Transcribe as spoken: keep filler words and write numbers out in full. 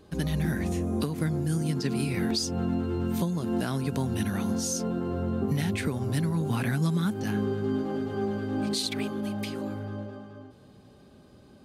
than an Earth over millions of years, full of valuable minerals. Natural mineral water La Mata. Extremely pure.